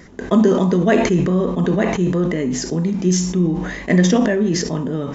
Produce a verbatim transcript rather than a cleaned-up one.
On the on the white table on the white table there is only these two, and the strawberry is on a